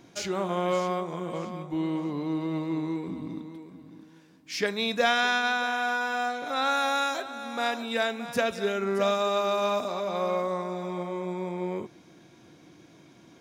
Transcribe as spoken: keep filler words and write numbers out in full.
شان بود. شنیدن من ینتظر را